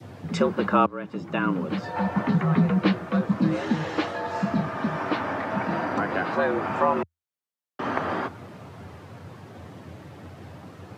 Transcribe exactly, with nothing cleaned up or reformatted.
Tilt the carburetors downwards. Okay, so from